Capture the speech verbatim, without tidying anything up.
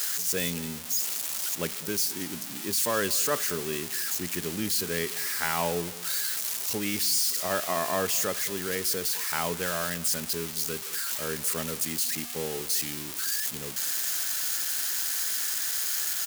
things like this. As far as structurally, we could elucidate how police are, are, are structurally racist, how there are incentives that are in front of these people to, you know,